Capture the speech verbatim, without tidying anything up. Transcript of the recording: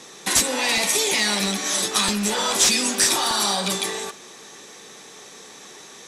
With him on what you call